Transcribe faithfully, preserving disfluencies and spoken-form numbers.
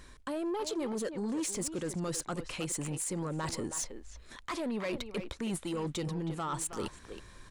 I imagine it was at least as good as most other cases in similar matters. At any rate, it pleased the old gentleman vastly.